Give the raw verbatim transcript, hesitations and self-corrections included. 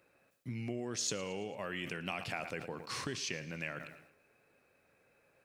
more so are either not Catholic or Christian than they are